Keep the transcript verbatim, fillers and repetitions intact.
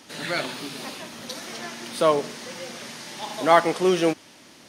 So, in our conclusion,